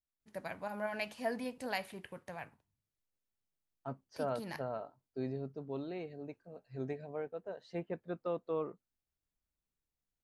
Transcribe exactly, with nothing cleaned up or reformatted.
করতে পারবো, আমরা অনেক হেলদি একটা লাইফ লিড করতে পারবো। আচ্ছা ঠিক কি না? আচ্ছা, তুই যেহেতু বললি হেলদি হেলদি খাবারের কথা, সেই ক্ষেত্রে তো তোর